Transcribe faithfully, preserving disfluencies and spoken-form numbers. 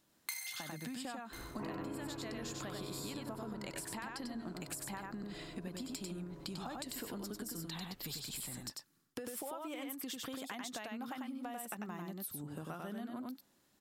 schreibe Bücher und an dieser Stelle spreche ich jede Woche mit Expertinnen und Experten über die Themen, die heute für unsere Gesundheit wichtig sind. Bevor wir ins Gespräch einsteigen, noch ein Hinweis an meine Zuhörerinnen und